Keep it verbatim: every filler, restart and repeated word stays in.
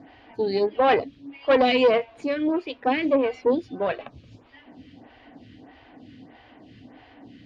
Estudios Bola, con la dirección musical de Jesús Bola.